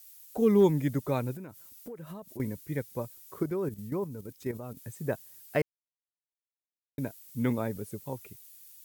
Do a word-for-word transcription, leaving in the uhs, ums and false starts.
ꯀꯣꯂꯣꯝꯒꯤ ꯗꯨꯀꯥꯟ ꯑꯗꯨꯅ ꯄꯣꯠꯍꯥꯞ ꯑꯣꯏꯅ ꯄꯤꯔꯛꯄ ꯈꯨꯗꯣꯜ ꯌꯣꯝꯅꯕ ꯆꯦꯕꯥꯡ ꯑꯁꯤꯗ ꯑꯩꯅ ꯅꯨꯡꯉꯥꯏꯕꯁꯨ ꯐꯥꯎꯈꯤ ꯫